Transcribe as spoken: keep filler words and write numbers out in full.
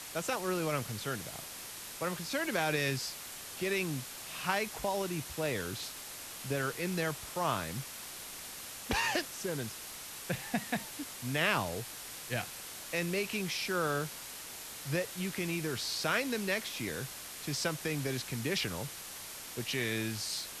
That's not really what I'm concerned about. What I'm concerned about is getting high-quality players that are in their prime, Simmons, now, yeah, and making sure that you can either sign them next year to something that is conditional, which is